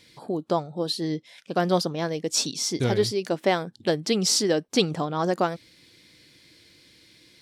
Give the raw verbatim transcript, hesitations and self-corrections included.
互动，或是给观众什么样的一个启示，它就是一个非常冷静式的镜头，然后再观